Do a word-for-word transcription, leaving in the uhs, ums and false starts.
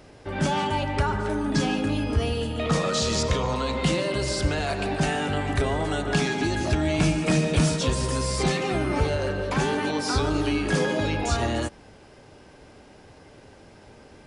that I got from Jamie Lee. Oh, she's gonna get a smack and I'm gonna give you three. It's just a cigarette, it will soon be over.